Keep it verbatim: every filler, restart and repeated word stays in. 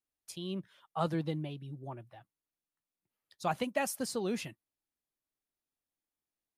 team other than maybe one of them. So I think that's the solution.